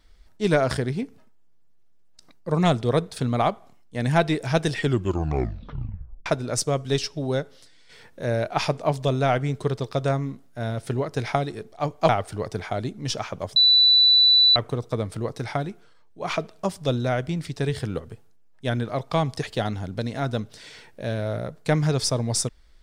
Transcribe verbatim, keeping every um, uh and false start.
إلى آخره. رونالدو رد في الملعب، يعني هذه هذا الحلو برونالدو، أحد الأسباب ليش هو أحد أفضل لاعبين كرة القدم في الوقت الحالي، أو لاعب في الوقت الحالي، مش أحد أفضل لاعب كرة قدم في الوقت الحالي، وأحد أفضل لاعبين في تاريخ اللعبة. يعني الأرقام تحكي عنها، البني آدم كم هدف صار موصل